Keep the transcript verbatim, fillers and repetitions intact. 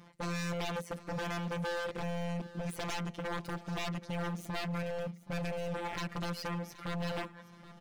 Ee, maalesef bu dönemde de e, liselerdeki ve ortaokullardaki yol sınav bölümü nedeniyle arkadaşlarımız problemi